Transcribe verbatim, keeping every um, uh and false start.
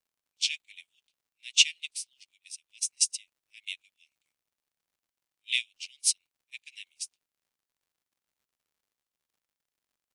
Джек Голливуд, начальник службы безопасности Омега-банка. Лео Джонсон, экономист.